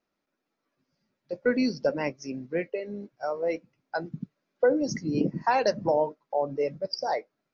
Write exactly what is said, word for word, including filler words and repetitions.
They produced the magazine "Britain Awake" and previously had a blog on their website.